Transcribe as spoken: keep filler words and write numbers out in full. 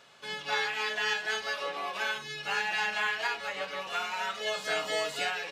Para la lámpara uno va, para la lámpara y otro vamos a josear.